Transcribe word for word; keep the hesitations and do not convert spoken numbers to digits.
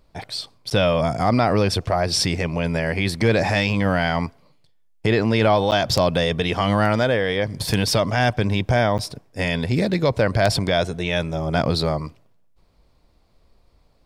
So I'm not really surprised to see him win there. He's good at hanging around. He didn't lead all the laps all day, but he hung around in that area. As soon as something happened, he pounced. And he had to go up there and pass some guys at the end, though, and that was um